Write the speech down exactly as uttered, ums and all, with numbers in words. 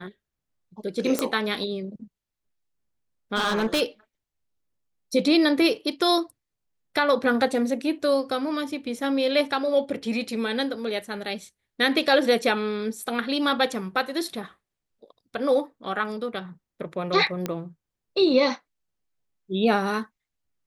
Gitu. Jadi Oke, mesti oke. tanyain. Nah, nanti Ah, jadi nanti itu kalau berangkat jam segitu, kamu masih bisa milih kamu mau berdiri di mana untuk melihat sunrise. Nanti kalau sudah jam setengah lima apa jam empat itu sudah penuh, orang tuh udah hah? berbondong-bondong. Iya. Iya.